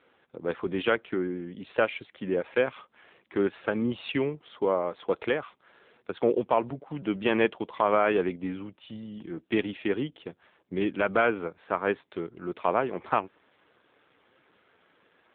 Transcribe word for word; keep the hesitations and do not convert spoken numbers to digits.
bah, il faut déjà qu'il sache ce qu'il est à faire, que sa mission soit, soit claire. Parce qu'on parle beaucoup de bien-être au travail avec des outils euh, périphériques, mais la base, ça reste le travail. On parle